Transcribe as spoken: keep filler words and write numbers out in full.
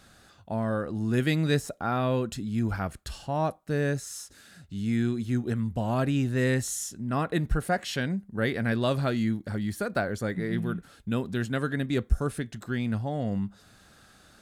are living this out. You have taught this. You you embody this, not in perfection, right? And I love how you how you said that. It's like, mm-hmm. hey, we're no, there's never going to be a perfect green home.